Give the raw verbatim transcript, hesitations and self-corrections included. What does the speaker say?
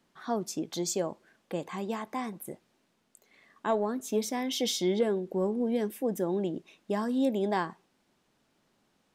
好奇之秀，给他压担子。而王岐山是时任国务院副总理姚依林的